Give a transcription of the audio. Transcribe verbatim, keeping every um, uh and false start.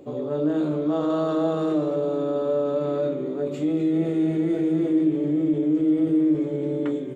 ونعم الوكيل